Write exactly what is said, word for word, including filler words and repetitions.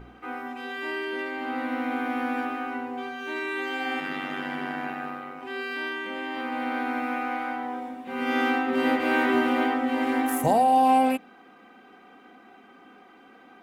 Fall